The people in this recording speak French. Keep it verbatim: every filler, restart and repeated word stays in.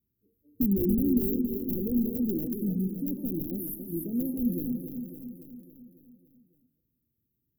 Il est nommé en l'honneur de la tribu Clackamas des Amérindiens.